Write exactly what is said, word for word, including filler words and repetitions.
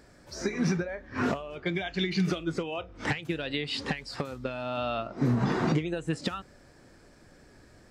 Sales there. Uh, congratulations on this award. Thank you, Rajesh. Thanks for the giving us this chance.